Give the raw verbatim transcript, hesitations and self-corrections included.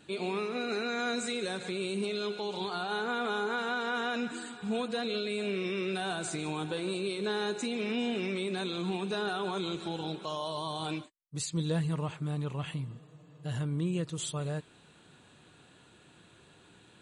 أنزل فيه القرآن هدى للناس وبينات من الهدى والفرقان. بسم الله الرحمن الرحيم. أهمية الصلاة.